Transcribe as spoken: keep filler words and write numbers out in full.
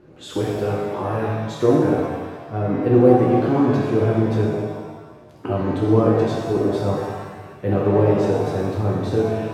swifter, higher, stronger, um, in a way that you can't if you're having to, um, to work to support yourself in other ways at the same time. So